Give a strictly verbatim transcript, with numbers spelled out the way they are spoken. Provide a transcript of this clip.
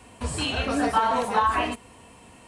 Sige sa bagong bahay.